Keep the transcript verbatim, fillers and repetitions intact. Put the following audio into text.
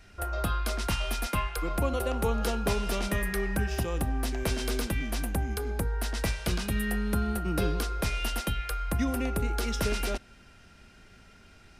We burn out them guns and bombs and ammunition. Mm-hmm. Unity is strength.